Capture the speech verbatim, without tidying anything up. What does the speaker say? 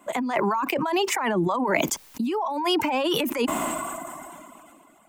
and let Rocket Money try to lower it. You only pay if they...